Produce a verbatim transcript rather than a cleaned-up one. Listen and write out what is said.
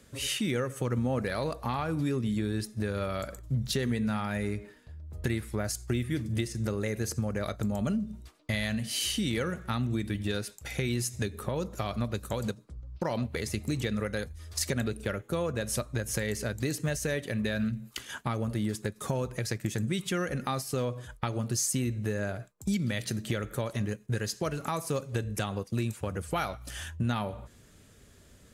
Here for the model, I will use the Gemini three Flash Preview. This is the latest model at the moment. And here I'm going to just paste the code, uh, not the code, the prompt, basically generate a scannable Q R code that's, that says uh, this message, and then I want to use the code execution feature, and also I want to see the image of the Q R code and the, the response, and also the download link for the file. Now,